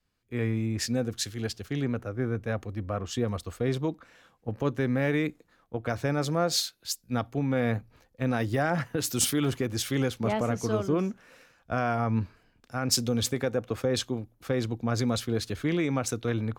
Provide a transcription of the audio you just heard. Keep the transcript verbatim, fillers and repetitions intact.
Η συνέντευξη, φίλες και φίλοι, μεταδίδεται από την παρουσία μας στο Facebook. Οπότε, Μέρη, ο καθένας μας να πούμε ένα γεια στους φίλους και τις φίλες που μας παρακολουθούν. Α, αν συντονιστήκατε από το Facebook, Facebook μαζί μας, φίλες και φίλοι, είμαστε το ελληνικό